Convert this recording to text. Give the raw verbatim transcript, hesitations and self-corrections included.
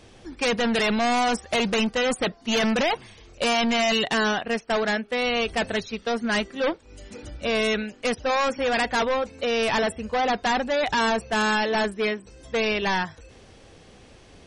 que tendremos el veinte de septiembre en el uh, restaurante Catrachitos Nightclub. Eh, esto se llevará a cabo eh, a las cinco de la tarde hasta las diez de la